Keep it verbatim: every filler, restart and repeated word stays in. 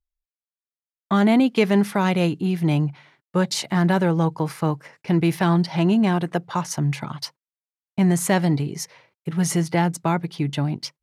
On any given Friday evening, Butch and other local folk can be found hanging out at the Possum Trot. In the seventies, it was his dad's barbecue joint.